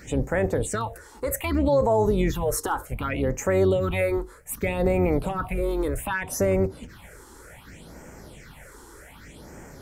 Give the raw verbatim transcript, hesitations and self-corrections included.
printer. So it's capable of all the usual stuff. You got your tray loading, scanning and copying and faxing.